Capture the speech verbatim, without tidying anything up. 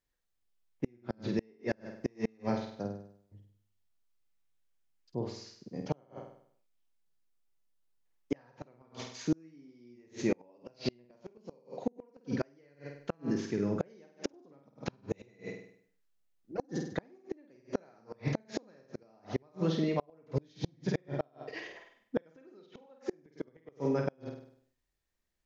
っていう感じでやってましたね。そうっすね。ただ、いや、ただまあきついですよ。だし、なんかそれこそ高校の時外野やったんですけど、外野やったことなかったんで、なんで外野ってなんか言ったら、あの、下手くそなやつが暇つぶしに守るポジションみたいな、なんかそれこそ小学生の時とか結構そんな感じ